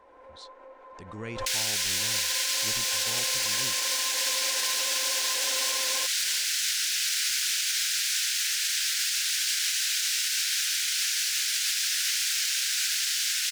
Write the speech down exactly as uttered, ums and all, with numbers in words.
The great hall below, with its vaulted roof.